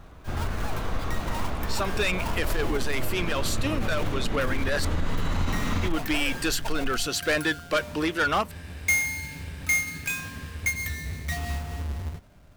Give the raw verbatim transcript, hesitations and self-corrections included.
Something, if it was a female student that was wearing this, he would be disciplined or suspended, but believe it or not,